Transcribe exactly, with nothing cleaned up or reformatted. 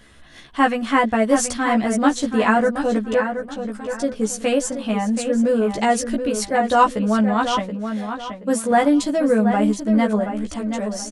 Having had by this time as much of the outer coat of dirt, his face and hands removed as could be scrubbed off in one washing, was led into the room by his benevolent protectress.